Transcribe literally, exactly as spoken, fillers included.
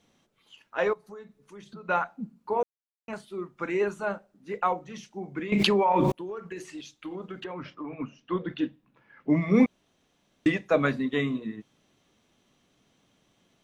Aí eu fui, fui estudar. Qual foi a surpresa de, ao descobrir que o autor desse estudo, que é um, um estudo que o mundo cita, mas ninguém